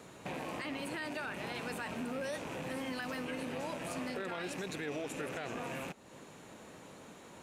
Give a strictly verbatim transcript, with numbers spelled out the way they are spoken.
And it turned on and it was like, and then it like went really warped. And then Bear in mind, it's meant to be a waterproof camera.